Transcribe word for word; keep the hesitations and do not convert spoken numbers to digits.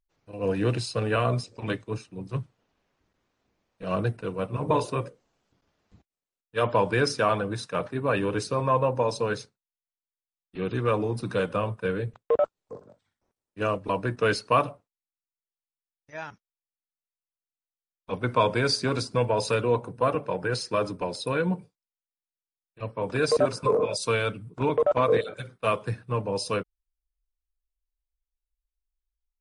Juris un Jānis palikuši, lūdzu. Jāni, tev var nobalsot? Jā, paldies, Jāni, viss kārtībā. Juris vēl nav nobalsojis. Juri, vēl lūdzu, gaidām tevi. Jā, labi, tu esi par? Jā. Labi, paldies. Juris nobalsoja roku par. Paldies, slēdzu balsojumu. Jā, paldies. Juris nobalsoja ar roku par. Ja deputāti nobalsoja